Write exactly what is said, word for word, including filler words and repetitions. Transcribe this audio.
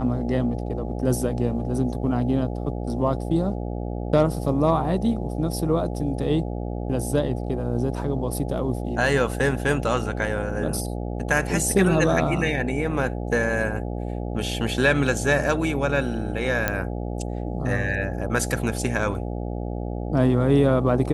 عمل جامد كده، بتلزق جامد. لازم تكون عجينة تحط صباعك فيها تعرف تطلعه عادي، وفي نفس الوقت انت ايه، لزقت كده، لزقت حاجة بسيطة قوي في ايدك. ايوه فهم فهمت قصدك، ايوه. بس انت هتحس كده ان وتسيبها العجينه بقى. يعني ايه ما ت... مش مش لا ملزقه قوي ولا اللي هي اه. آه، ماسكه في نفسها قوي. ايوه، هي بعد كده